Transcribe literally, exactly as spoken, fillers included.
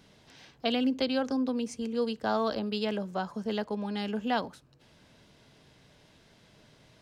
en el interior de un domicilio ubicado en Villa Los Bajos de la comuna de Los Lagos.